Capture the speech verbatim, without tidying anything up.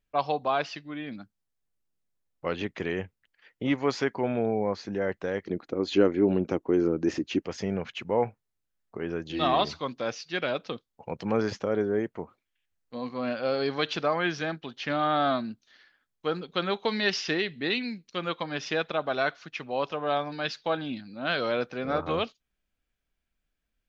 para roubar esse guri, né? Pode crer. E você, como auxiliar técnico, tá, você já viu muita coisa desse tipo assim no futebol? Coisa de. Nossa, acontece direto. Conta umas histórias aí, pô. Eu vou te dar um exemplo. Tinha. Quando, quando eu comecei, bem quando eu comecei a trabalhar com futebol, eu trabalhava numa escolinha, né? Eu era treinador. Uhum.